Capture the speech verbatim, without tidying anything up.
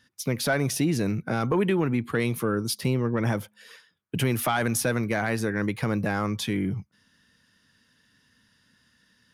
it's an exciting season. Uh, but we do want to be praying for this team. We're going to have between five and seven guys that are going to be coming down to